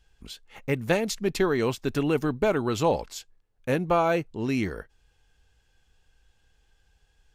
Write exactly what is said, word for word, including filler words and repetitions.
advanced materials that deliver better results, and by Lear.